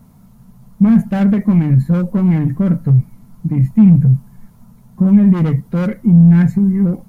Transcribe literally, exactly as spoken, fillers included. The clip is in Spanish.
Más tarde comenzó con el corto "Distinto" con el director Ignacio